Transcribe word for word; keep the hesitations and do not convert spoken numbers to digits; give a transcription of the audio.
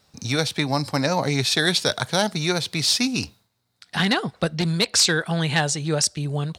U S B one point oh? Are you serious? That because I have a U S B C. I know, but the mixer only has a U S B one